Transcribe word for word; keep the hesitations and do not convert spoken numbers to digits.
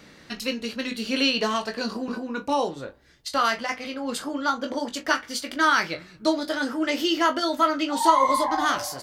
En twintig minuten geleden had ik een groene, groene pauze. Sta ik lekker in Oost-Groenland een broodje cactus te knagen. Dondert er een groene gigabul van een dinosaurus op mijn hersens.